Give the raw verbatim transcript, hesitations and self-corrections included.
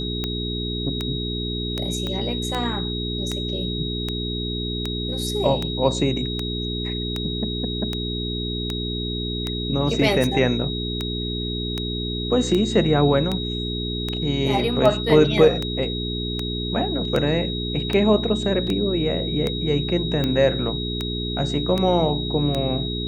Decís, Alexa, no sé qué. No sé. O, o Siri. No, ¿Qué sí, te pensás? entiendo. Pues sí, sería bueno Me que, daría un pues, poquito de pues, miedo. pues, eh, bueno, pero es, es que es otro ser vivo y hay, y hay- y hay que entenderlo. Así como, como